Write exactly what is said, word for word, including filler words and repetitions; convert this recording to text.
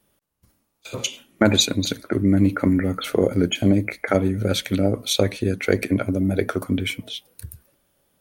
Such medicines include many common drugs for allogenic, cardiovascular, psychiatric, and other medical conditions.